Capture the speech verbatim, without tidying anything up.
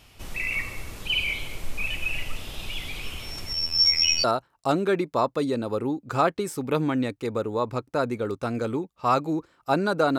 ಅಂಗಡಿ ಪಾಪಯ್ಯನವರು ಘಾಟಿ ಸುಬ್ರಹ್ಮಣ್ಯಕ್ಕೆ ಬರುವ ಭಕ್ತಾದಿಗಳು ತಂಗಲು ಹಾಗೂ ಅನ್ನದಾನ